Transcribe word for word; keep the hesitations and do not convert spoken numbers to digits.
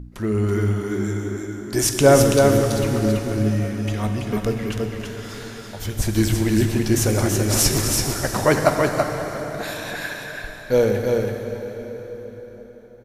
d'esclaves les pyramides, mais pas du tout. En fait, c'est des ouvriers qui étaient salariés. C'est incroyable. Ouais, ouais.